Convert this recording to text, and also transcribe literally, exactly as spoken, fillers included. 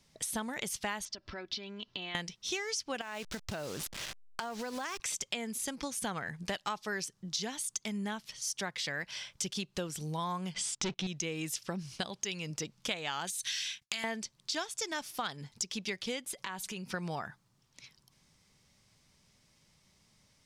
Summer is fast approaching, and here's what I propose. A relaxed and simple summer that offers just enough structure to keep those long, sticky days from melting into chaos, and just enough fun to keep your kids asking for more.